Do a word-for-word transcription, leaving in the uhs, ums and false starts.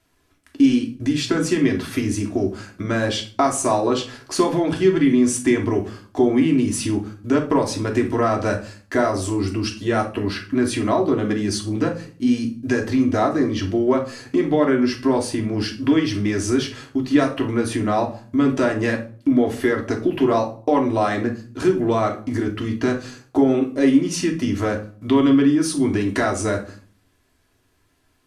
e distanciamento físico, mas há salas que só vão reabrir em setembro, com o início da próxima temporada. Casos dos Teatros Nacional Dona Maria segunda e da Trindade, em Lisboa, embora nos próximos dois meses o Teatro Nacional mantenha uma oferta cultural online, regular e gratuita, com a iniciativa Dona Maria segunda em Casa.